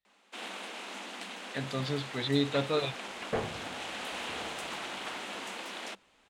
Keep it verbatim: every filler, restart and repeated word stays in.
Entonces, pues sí, trato de